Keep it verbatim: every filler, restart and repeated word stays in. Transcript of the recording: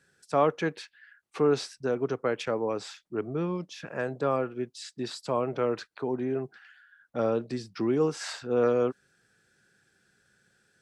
started. First, the gutta percha was removed, and uh, with this standard Codian, uh, these drills uh,